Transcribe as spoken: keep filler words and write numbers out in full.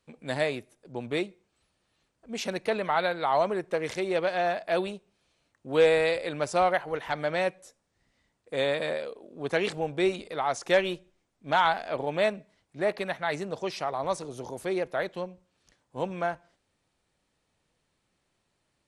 نهاية بومبي. مش هنتكلم على العوامل التاريخية بقى قوي والمسارح والحمامات وتاريخ بومبي العسكري مع الرومان، لكن احنا عايزين نخش على العناصر الزخرفية بتاعتهم. هم